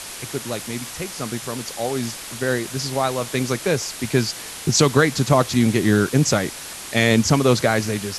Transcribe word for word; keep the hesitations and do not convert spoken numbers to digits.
it could like maybe take something from. It's always very, this is why I love things like this, because it's so great to talk to you and get your insight. And some of those guys, they just